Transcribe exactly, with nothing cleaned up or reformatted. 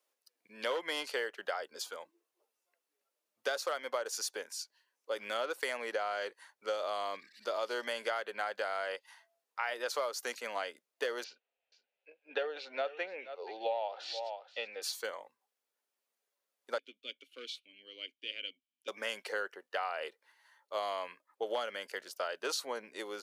No main character died in this film. That's what I meant by the suspense. Like, none of the family died. The um the other main guy did not die. I that's what I was thinking. Like, there was there was nothing, there was nothing lost, lost in this film. Like the like the first one, where like they had a the main character died. Um, well, one of the main characters died. This one, it was